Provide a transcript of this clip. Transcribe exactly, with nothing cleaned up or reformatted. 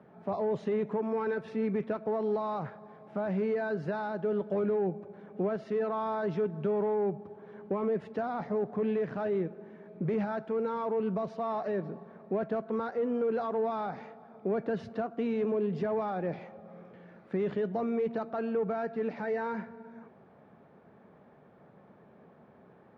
فأوصيكم ونفسي بتقوى الله، فهي زاد القلوب وسراج الدروب ومفتاح كل خير، بها تنار البصائر وتطمئن الأرواح وتستقيم الجوارح. في خضم تقلبات الحياة